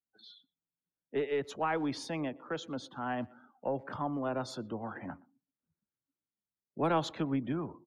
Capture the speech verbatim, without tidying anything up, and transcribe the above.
It's why we sing at Christmas time, "Oh, come, let us adore him." What else could we do?